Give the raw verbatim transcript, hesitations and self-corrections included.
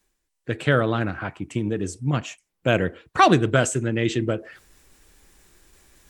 the Carolina hockey team that is much better, probably the best in the nation, but